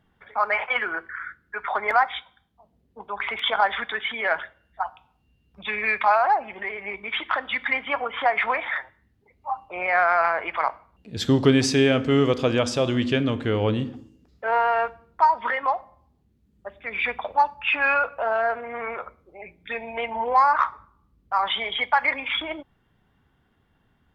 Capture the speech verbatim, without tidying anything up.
en effet le, le premier match. Donc c'est ce qui rajoute aussi euh, de, enfin, les, les, les filles prennent du plaisir aussi à jouer et, euh, et voilà. Est-ce que vous connaissez un peu votre adversaire du week-end, donc euh, Ronnie? euh, Pas vraiment, parce que je crois que euh, de mémoire, alors j'ai, j'ai pas vérifié.